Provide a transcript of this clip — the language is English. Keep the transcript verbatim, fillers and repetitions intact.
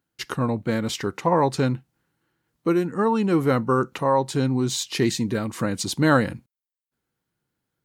Colonel Bannister Tarleton, but in early November, Tarleton was chasing down Francis Marion.